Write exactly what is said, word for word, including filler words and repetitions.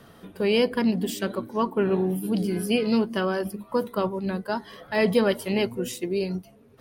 Batoye kandi dushaka kubakorera ubuvugizi n'ubutabazi kuko twabonaga aribyo bakeneye kurusha ibindi.